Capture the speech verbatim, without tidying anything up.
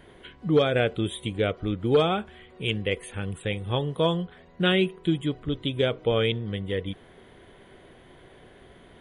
dua ratus tiga puluh dua, indeks Hang Seng Hong Kong naik tujuh puluh tiga poin menjadi